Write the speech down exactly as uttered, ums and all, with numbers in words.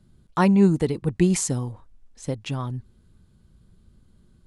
"I knew that it would be so," said John.